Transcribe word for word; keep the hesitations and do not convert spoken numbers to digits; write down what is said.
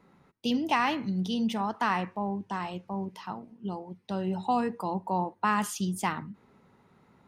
點解唔見左大埔大埔頭路對開嗰個巴士站